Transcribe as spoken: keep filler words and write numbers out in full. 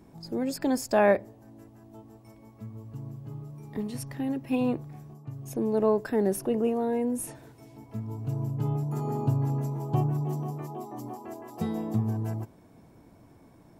So we're just going to start and just kind of paint some little kind of squiggly lines.